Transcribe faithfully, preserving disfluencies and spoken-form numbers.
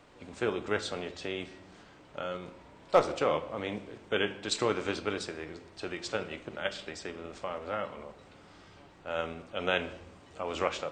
You can feel the grit on your teeth. Um, does the job, I mean, but it destroyed the visibility to the extent that you couldn't actually see whether the fire was out or not. Um, and then I was rushed up